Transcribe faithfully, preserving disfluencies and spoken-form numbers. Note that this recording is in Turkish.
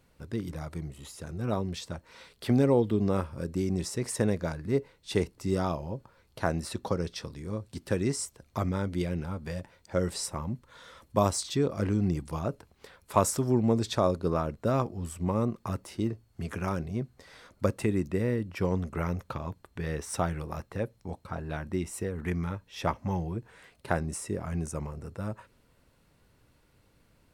da ilave müzisyenler almışlar. Kimler olduğuna değinirsek Senegalli Cheikh Diao, kendisi kora çalıyor. Gitarist Amen Viana ve Herve Samp, basçı Alun Iwad, faslı vurmalı çalgılarda uzman Athil Migrani, bateride John Grandkalp ve Cyril Atef, vokallerde ise Rima Shahmaoui, kendisi aynı zamanda da